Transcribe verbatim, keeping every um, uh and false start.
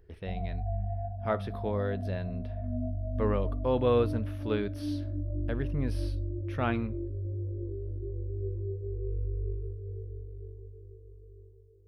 everything, and harpsichords and Baroque oboes and flutes. Everything is trying